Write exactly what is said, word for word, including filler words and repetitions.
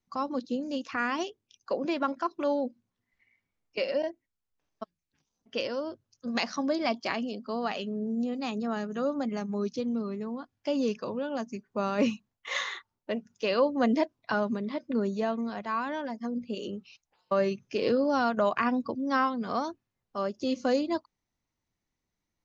có một chuyến đi Thái, cũng đi Bangkok luôn. Kiểu kiểu bạn không biết là trải nghiệm của bạn như thế nào, nhưng mà đối với mình là mười trên mười luôn á. Cái gì cũng rất là tuyệt vời. Mình kiểu mình thích ờ mình thích người dân ở đó rất là thân thiện, rồi kiểu ờ, đồ ăn cũng ngon nữa, rồi chi phí nó